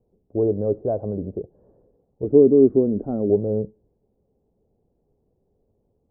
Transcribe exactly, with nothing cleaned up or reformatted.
我也没有期待他们理解。我说的都是说，你看我们